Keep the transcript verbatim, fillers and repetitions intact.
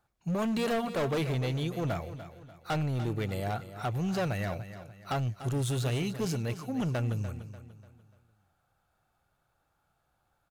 मन्दिराव दावबायहैनायनि उनाव आंनि लुबैनाया आबुं जानायाव आं रुजुजायै गोजोननायखौ मोनदांदोंमोन।